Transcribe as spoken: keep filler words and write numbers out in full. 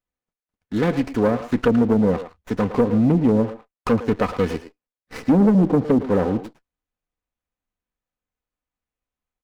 La victoire, c'est comme le bonheur, c'est encore meilleur quand c'est partagé. Et on va nous conseiller pour la route.